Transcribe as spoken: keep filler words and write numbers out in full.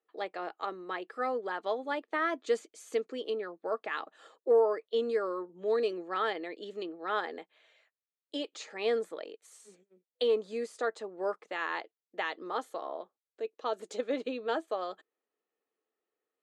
like a, a micro level like that, just simply in your workout or in your morning run or evening run, it translates mm-hmm. and you start to work that, that muscle, like positivity muscle.